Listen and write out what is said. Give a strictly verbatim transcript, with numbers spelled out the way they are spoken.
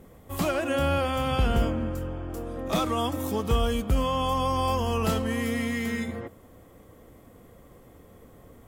برم آرام خدای دو